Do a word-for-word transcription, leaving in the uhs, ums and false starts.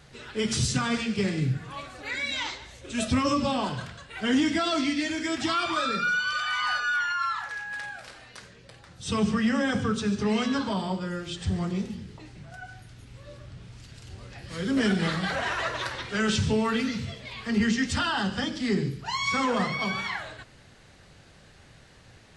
Exciting game. Just throw the ball. There you go. You did a good job with it. So for your efforts in throwing the ball, there's twenty. Wait a minute now. There's forty. And here's your tie. Thank you. So, uh, oh.